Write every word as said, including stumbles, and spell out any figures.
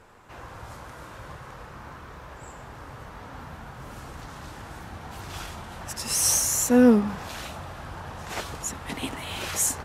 It's just so, so many leaves.